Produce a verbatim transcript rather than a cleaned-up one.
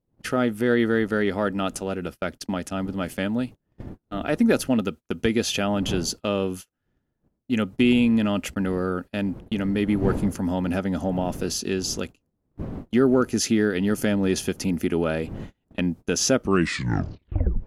try very, very, very hard not to let it affect my time with my family. Uh, I think that's one of the, the biggest challenges of, you know, being an entrepreneur and, you know, maybe working from home and having a home office is like your work is here and your family is fifteen feet away. And the separation of